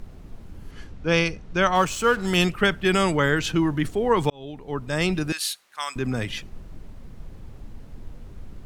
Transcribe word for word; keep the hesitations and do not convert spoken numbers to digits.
They, there are certain men crept in unawares who were before of old ordained to this condemnation.